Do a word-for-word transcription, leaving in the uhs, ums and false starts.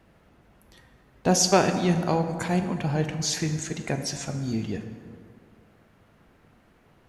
Das war in ihren Augen kein Unterhaltungsfilm für die ganze Familie.